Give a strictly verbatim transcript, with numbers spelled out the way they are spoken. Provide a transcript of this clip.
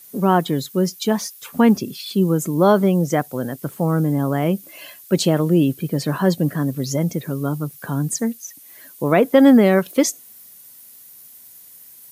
Rogers was just twenty. She was loving Zeppelin at the Forum in L A, but she had to leave because her husband kind of resented her love of concerts. Well, right then and there, fist